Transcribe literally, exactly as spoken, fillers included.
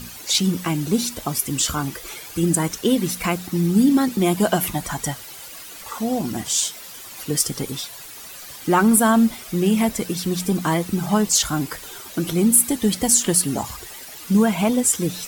schien ein Licht aus dem Schrank, den seit Ewigkeiten niemand mehr geöffnet hatte. »Komisch«, flüsterte ich. Langsam näherte ich mich dem alten Holzschrank und linste durch das Schlüsselloch. Nur helles Licht